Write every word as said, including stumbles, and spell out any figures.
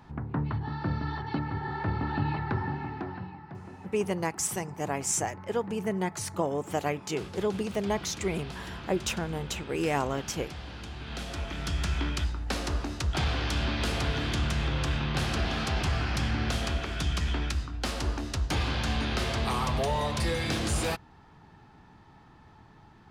Be the next thing that I set. It'll be the next goal that I do. It'll be the next dream I turn into reality. I'm walking